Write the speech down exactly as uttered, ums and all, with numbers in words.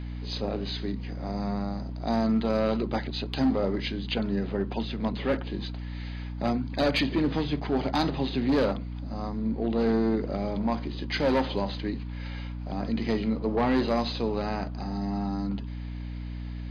uh, this week, uh, and uh, look back at September, which is generally a very positive month for equities. Um, actually, it's been a positive quarter and a positive year, um, although uh, markets did trail off last week, uh, indicating that the worries are still there, and